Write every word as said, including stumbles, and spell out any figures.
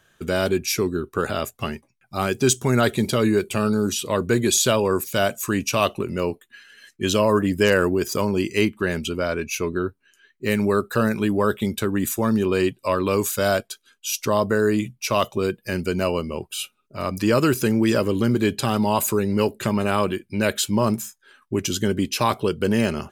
of added sugar per half pint. Uh, at this point, I can tell you at Turner's, our biggest seller, fat-free chocolate milk, is already there with only eight grams of added sugar. And we're currently working to reformulate our low-fat strawberry, chocolate, and vanilla milks. Um, the other thing, we have a limited time offering milk coming out next month, which is going to be chocolate banana.